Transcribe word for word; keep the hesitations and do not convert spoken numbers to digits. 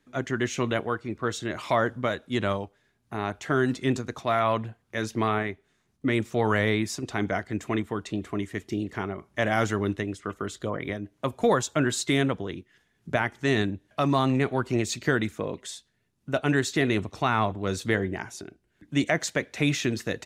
a traditional networking person at heart, but, you know, uh, turned into the cloud as my main foray sometime back in twenty fourteen, twenty fifteen, kind of at Azure when things were first going. And of course, understandably, back then, among networking and security folks, the understanding of a cloud was very nascent. The expectations that